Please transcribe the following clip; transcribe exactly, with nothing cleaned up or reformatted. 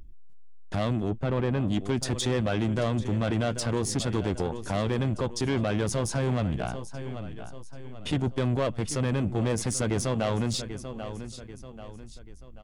다음 오, 팔월에는 잎을 채취해 말린 다음 분말이나 차로 쓰셔도 되고 가을에는 껍질을 말려서 사용합니다. 피부병과 백선에는 봄의 새싹에서 나오는 씨